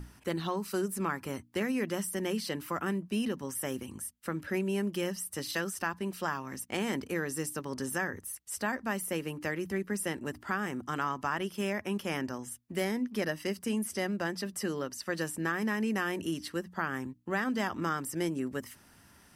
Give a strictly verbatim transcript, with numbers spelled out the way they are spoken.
then Whole Foods Market. They're your destination for unbeatable savings. From premium gifts to show-stopping flowers and irresistible desserts. Start by saving thirty-three percent with Prime on all body care and candles. Then get a fifteen-stem bunch of tulips for just nine ninety-nine each with Prime. Round out Mom's menu with